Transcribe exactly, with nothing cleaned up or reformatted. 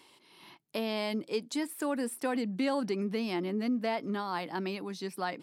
And it just sort of started building then. And then that night, I mean, it was just like